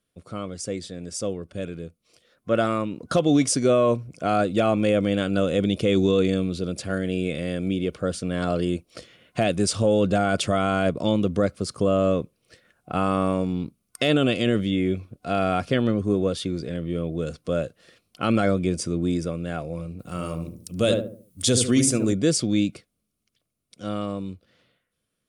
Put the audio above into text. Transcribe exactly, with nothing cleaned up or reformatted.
of conversation is so repetitive. But um, a couple weeks ago, uh, y'all may or may not know, Ebony K. Williams, an attorney and media personality, had this whole diatribe on The Breakfast Club um, and on an interview. Uh, I can't remember who it was she was interviewing with, but I'm not going to get into the weeds on that one. Um, but, but just, just recently, recently this week, um,